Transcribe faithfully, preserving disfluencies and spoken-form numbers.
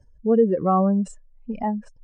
"What is it, Rawlings?" he asked.